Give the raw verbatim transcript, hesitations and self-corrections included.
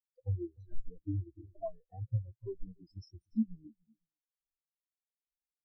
only one has the ability to acquire antimicrobial resistance T B.